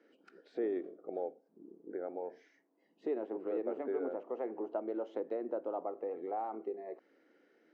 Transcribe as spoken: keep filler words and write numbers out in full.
Sí, como, digamos... Sí, nos influyen, nos influyen muchas cosas, incluso también los setenta, toda la parte del glam, tiene...